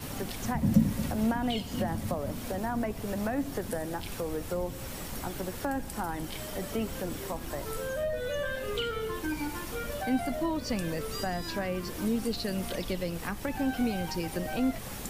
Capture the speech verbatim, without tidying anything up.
to protect and manage their forests. They're now making the most of their natural resource and for the first time a decent profit. In supporting this fair trade, musicians are giving African communities an income